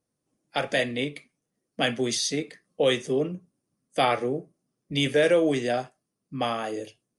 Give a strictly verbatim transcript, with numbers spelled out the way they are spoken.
Arbennig, mae'n bwysig, oeddwn, farw, nifer o wyau, maer.